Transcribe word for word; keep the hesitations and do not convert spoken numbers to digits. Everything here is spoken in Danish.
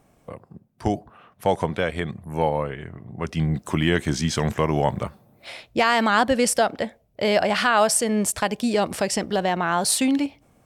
på, for at komme derhen, hvor, øh, hvor dine kolleger kan sige sådan nogle flotte ord om dig? Jeg er meget bevidst om det, og jeg har også en strategi om for eksempel at være meget synlig.